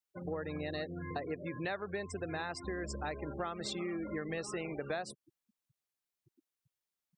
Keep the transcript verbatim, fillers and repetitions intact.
sporting in it. Uh, if you've never been to the Masters, I can promise you you're missing the best